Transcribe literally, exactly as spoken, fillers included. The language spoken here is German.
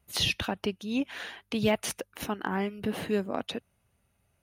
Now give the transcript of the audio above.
Strategie, die jetzt von allen befürwortet.